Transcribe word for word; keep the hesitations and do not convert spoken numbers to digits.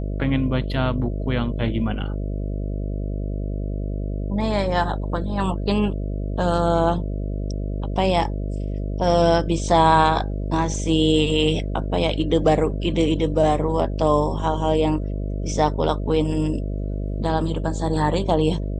pengen baca buku yang kayak gimana? Mana ya ya pokoknya yang mungkin eh apa ya eh bisa ngasih apa ya ide baru, ide-ide baru atau hal-hal yang bisa aku lakuin dalam kehidupan sehari-hari kali ya.